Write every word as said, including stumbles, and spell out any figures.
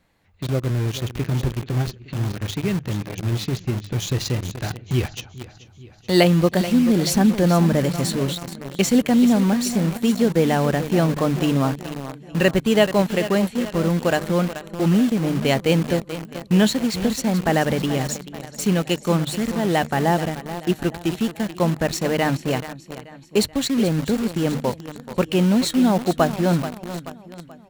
Es lo que nos explica un poquito más el número siguiente, el dos mil seiscientos sesenta y ocho. La invocación del santo nombre de Jesús es el camino más sencillo de la oración continua. Repetida con frecuencia por un corazón humildemente atento, no se dispersa en palabrerías, sino que conserva la palabra y fructifica con perseverancia. Es posible en todo tiempo, porque no es una ocupación,